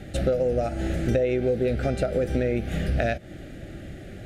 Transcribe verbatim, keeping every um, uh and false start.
Hospital that they will be in contact with me. Uh,